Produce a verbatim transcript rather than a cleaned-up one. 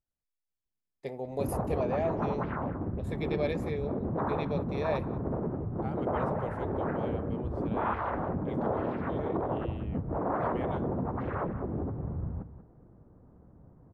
Tengo un buen sistema de audio. No sé qué te parece o, o qué tipo de actividades. Ah, me parece perfecto. Podría- Podemos hacer ahí el karaoke y también